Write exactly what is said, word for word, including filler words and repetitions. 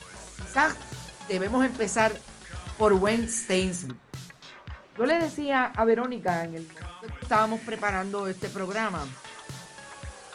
Quizás debemos empezar por Gwen Stensby. Yo le decía a Verónica en el momento que estábamos preparando este programa